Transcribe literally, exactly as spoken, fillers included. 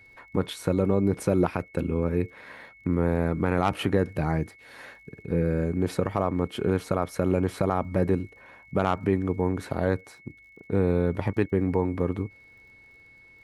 ماتش سلة نقعد نتسلى حتى اللي هو ايه، ما, ما نلعبش جد عادي. آه، نفسي اروح العب ماتش، نفسي العب سلة، نفسي العب بادل، بلعب بينج بونج ساعات. أه بحب البينج بونج برضو.